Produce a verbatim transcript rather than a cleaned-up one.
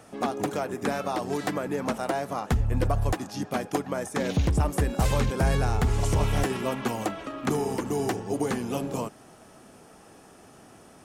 Back look at the driver, holding my name as a rival. In the back of the Jeep I told myself, Samson avoid Delilah. I saw her in London, no, no, away in London.